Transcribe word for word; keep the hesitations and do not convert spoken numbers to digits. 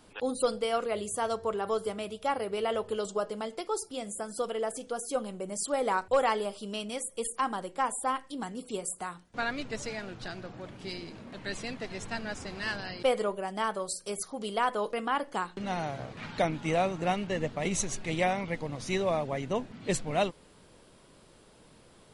Un sondeo realizado por La Voz de América revela lo que los guatemaltecos piensan sobre la situación en Venezuela. Oralia Jiménez es ama de casa y manifiesta. Para mí que sigan luchando porque el presidente que está no hace nada. Y... Pedro Granados es jubilado, remarca. Una cantidad grande de países que ya han reconocido a Guaidó es por algo.